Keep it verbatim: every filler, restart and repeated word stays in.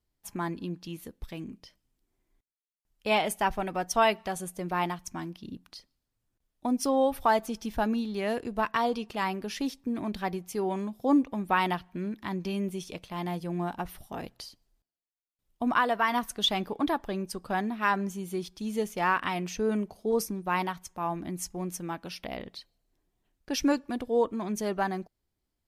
man ihm diese bringt. Er ist davon überzeugt, dass es den Weihnachtsmann gibt. Und so freut sich die Familie über all die kleinen Geschichten und Traditionen rund um Weihnachten, an denen sich ihr kleiner Junge erfreut. Um alle Weihnachtsgeschenke unterbringen zu können, haben sie sich dieses Jahr einen schönen großen Weihnachtsbaum ins Wohnzimmer gestellt. Geschmückt mit roten und silbernen